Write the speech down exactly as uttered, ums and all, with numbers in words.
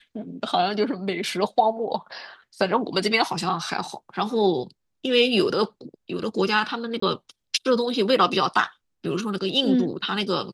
嗯，好像就是美食荒漠。反正我们这边好像还好。然后，因为有的有的国家他们那个吃的东西味道比较大，比如说那个印嗯度，它那个